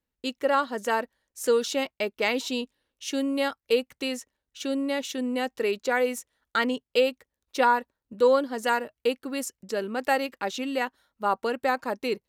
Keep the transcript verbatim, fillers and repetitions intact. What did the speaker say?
इकरा हजार सशें एक्यांयशीं शून्य एकतीस शून्य शून्य त्रेचाळीस आनी एक चार दोन हजार एकवीस जल्म तारीख आशिल्ल्या वापरप्या खातीर